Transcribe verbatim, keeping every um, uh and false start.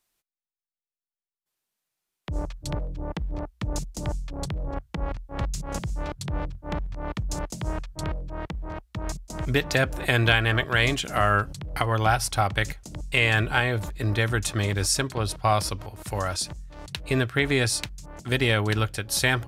Bit depth and dynamic range are our last topic, and I have endeavored to make it as simple as possible for us. In the previous video, we looked at sample